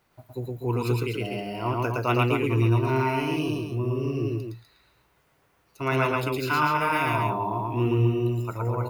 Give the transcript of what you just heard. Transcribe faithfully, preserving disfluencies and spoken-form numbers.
กู กู กูรู้สึกผิดแล้ว แต่ แต่ตอนนี้กูอยู่นี่แล้วไง มึง ทำไมเรามากินข้าวไม่ได้เหรอ มึง ขอโทษ